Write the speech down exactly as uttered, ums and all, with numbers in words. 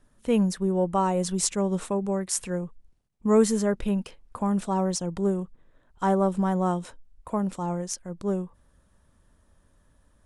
Things we will buy as we stroll the faubourgs through. Roses are pink, cornflowers are blue. I love my love, cornflowers are blue.